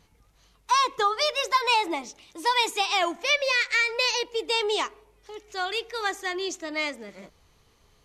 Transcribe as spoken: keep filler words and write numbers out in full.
Eto, vidiš da ne znaš. Zove se eufemija, a ne epidemija. Toliko vas, a ništa ne znate.